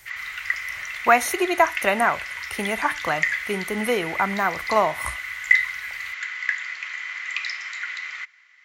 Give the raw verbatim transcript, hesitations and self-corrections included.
Well i di fynd adre nawr cyn i'r rhaglen fynd yn fyw am nawr gloch.